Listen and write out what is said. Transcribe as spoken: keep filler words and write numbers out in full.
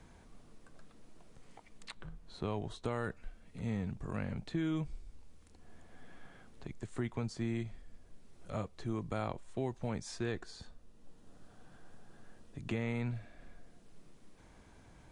So we'll start in param two, take the frequency up to about four point six, the gain